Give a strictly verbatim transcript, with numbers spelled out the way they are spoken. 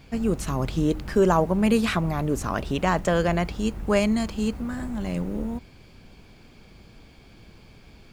ก็หยุดเสาร์อาทิตย์คือเราก็ไม่ได้ทำงานหยุดเสาร์อาทิตย์อะเจอกันอาทิตย์เว้นอาทิตย์มั่งอะไรวู้